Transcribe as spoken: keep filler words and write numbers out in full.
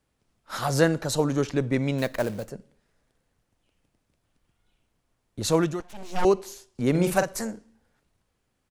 ሐዘን ከሰው ልጆች ልብ የሚነቀልበትን የሰው ልጆችን ሕይወት የሚፈትን